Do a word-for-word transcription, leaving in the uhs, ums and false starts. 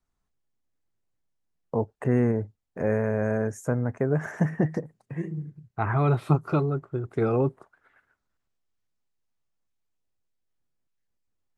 اوكي. آه استنى كده. هحاول افكر لك في اختيارات.